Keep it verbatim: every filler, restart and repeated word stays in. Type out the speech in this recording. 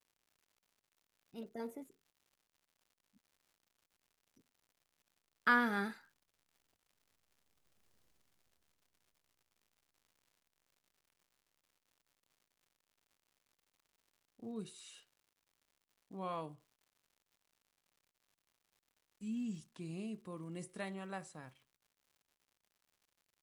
Entonces, ah, uy, wow. ¿Y qué? Por un extraño al azar.